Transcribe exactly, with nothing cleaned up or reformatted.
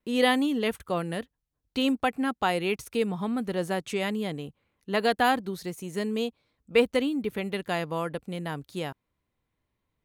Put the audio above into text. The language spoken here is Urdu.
ایرانی left corner team Patna pyrites کے محمد رضا چیانیہ نے لگاتار دوسرے سیزن میں بہترین ڈیفینڈر کا ایوارڈ اپنے نام کیا۔